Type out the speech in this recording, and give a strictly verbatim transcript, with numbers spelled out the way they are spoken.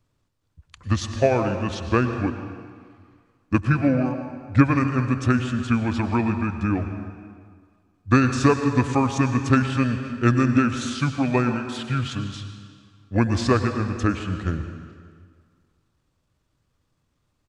This party, this banquet that people were given an invitation to was a really big deal. They accepted the first invitation and then gave super lame excuses when the second invitation came.